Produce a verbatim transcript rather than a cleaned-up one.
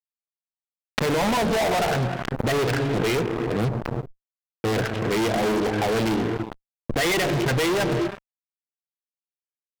فالعمر ده عباره عن دايره حسابيه، تمام؟ دايره حسابيه او حوالي دايره حسابيه